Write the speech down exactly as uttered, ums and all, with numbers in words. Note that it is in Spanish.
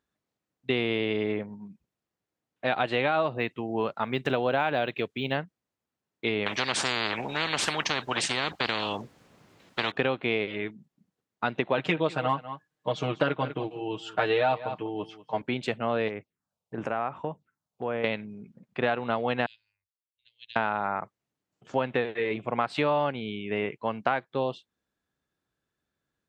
de eh, allegados de tu ambiente laboral, a ver qué opinan. Eh, yo no sé, no, no sé mucho de publicidad, pero, pero creo que ante cualquier cosa, ¿no? Consultar con tus allegados, con tus compinches, ¿no? De, del trabajo, pueden crear una buena, una fuente de información y de contactos.